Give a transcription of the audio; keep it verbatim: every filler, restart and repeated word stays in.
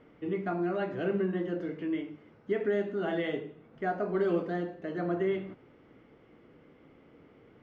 यांनी कामगाराला घर मिळण्याच्या दृष्टीने जे प्रयत्न झाले आहेत की आता पुढे होत आहेत त्याच्यामध्ये